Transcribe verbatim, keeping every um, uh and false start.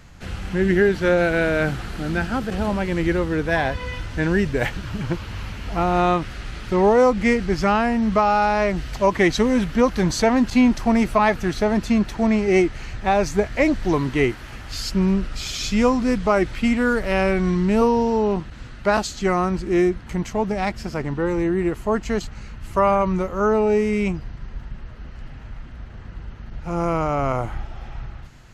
Maybe here's a, now how the hell am I going to get over to that and read that? um, the Royal Gate designed by, okay, so it was built in seventeen twenty-five through seventeen twenty-eight as the Anclam Gate, shielded by Peter and Mill bastions. It controlled the access, I can barely read it, fortress from the early uh,